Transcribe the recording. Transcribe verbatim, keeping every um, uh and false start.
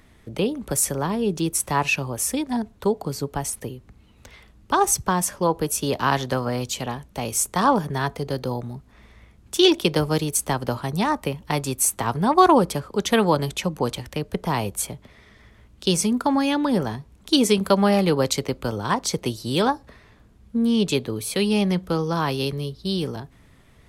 День посилає дід старшого сина ту козу пасти. Пас-пас хлопець її аж до вечора, та й став гнати додому. Тільки до воріт став доганяти, а дід став на воротях у червоних чоботях та й питається: «Кізонько моя мила, кізонько моя люба, чи ти пила, чи ти їла?» «Ні, дідусю, я й не пила, я й не їла».